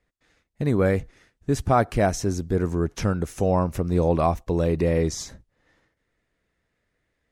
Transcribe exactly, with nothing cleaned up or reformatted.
Anyway, this podcast is a bit of a return to form from the old off-belay days.